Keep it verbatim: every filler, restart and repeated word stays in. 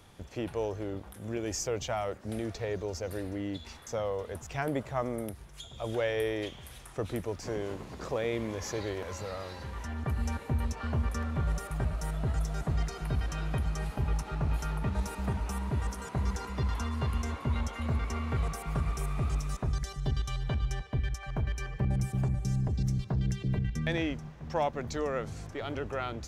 People who really search out new tables every week. So it can become a way for people to claim the city as their own. Any proper tour of the underground